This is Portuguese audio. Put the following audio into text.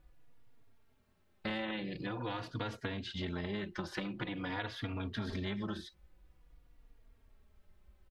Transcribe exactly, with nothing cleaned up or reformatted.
É, eu gosto bastante de ler, estou sempre imerso em muitos livros.